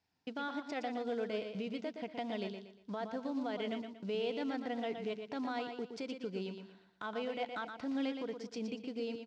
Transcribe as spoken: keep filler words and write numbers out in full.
വിവാഹ ചടങ്ങുകളുടെ വിവിധ ഘട്ടങ്ങളിൽ വധുവും വരനും വേദമന്ത്രങ്ങൾ വ്യക്തമായി ഉച്ചരിക്കുകയും അവയുടെ അർത്ഥങ്ങളെക്കുറിച്ച് ചിന്തിക്കുകയും